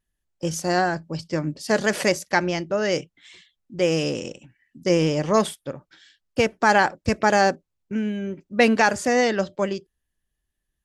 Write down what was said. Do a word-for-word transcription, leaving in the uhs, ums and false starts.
esa cuestión, ese refrescamiento de, de, de rostro, que para, que para mm, vengarse de los políticos